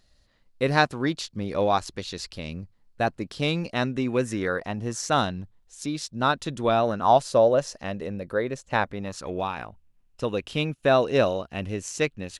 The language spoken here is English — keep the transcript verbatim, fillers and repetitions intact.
It hath reached me, O auspicious king, that the king and the wazir and his son ceased not to dwell in all solace and in the greatest happiness a while, till the king fell ill and his sickness